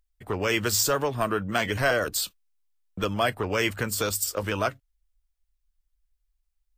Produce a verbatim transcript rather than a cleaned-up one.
Microwave is several hundred megahertz. The microwave consists of electric